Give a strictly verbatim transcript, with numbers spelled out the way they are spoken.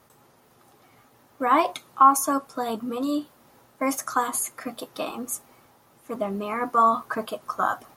Wright also played many first-class cricket games for the Marylebone Cricket Club.